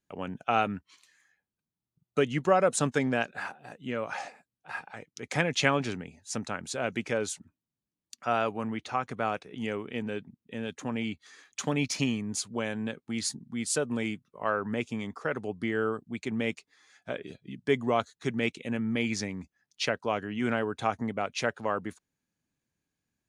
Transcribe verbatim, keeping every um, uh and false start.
that one. Um, but you brought up something that, you know, I, it kind of challenges me sometimes uh, because uh, when we talk about, you know, in the in the twenty twenty teens, when we we suddenly are making incredible beer, we can make uh, Big Rock could make an amazing Czech lager. You and I were talking about Czechvar before.